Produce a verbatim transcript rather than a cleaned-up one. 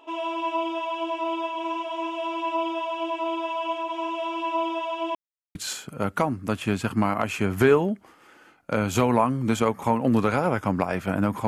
Uh, kan. Dat je zeg maar als je wil, uh, zo lang dus ook gewoon onder de radar kan blijven en ook gewoon